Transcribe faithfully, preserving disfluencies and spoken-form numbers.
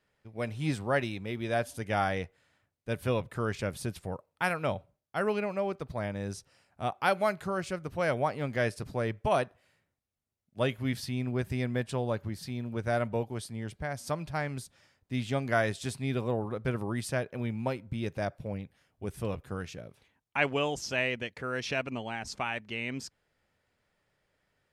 when he's ready, maybe that's the guy that Philipp Kurashev sits for. I don't know. I really don't know what the plan is. Uh, I want Kurashev to play. I want young guys to play. But like we've seen with Ian Mitchell, like we've seen with Adam Boqvist in years past, sometimes these young guys just need a little a bit of a reset, and we might be at that point with Philipp Kurashev. I will say that Kurashev in the last five games